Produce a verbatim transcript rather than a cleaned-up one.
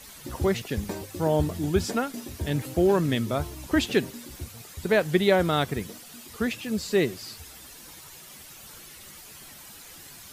question from listener and forum member Christian. It's about video marketing. Christian says,